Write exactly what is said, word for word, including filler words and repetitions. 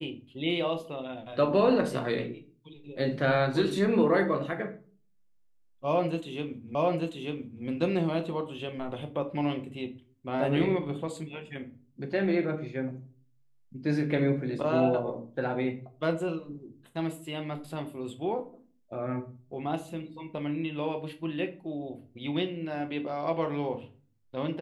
ليه اصلا طب بقول لك صحيح، يعني كل ده؟ انت نزلت قول لي. جيم قريب ولا حاجه؟ اه نزلت جيم اه نزلت جيم من ضمن هواياتي برضو الجيم. انا بحب اتمرن كتير، ما طب اليوم ما ايه بيخلصش من غير جيم. بتعمل ايه بقى في الجيم؟ بتنزل كام يوم في ب- الاسبوع؟ بتلعب ايه؟ بنزل خمس ايام مثلا في الاسبوع، اه. ومقسم نظام تمارين اللي هو بوش بول ليج، ويومين بيبقى ابر لور. لو انت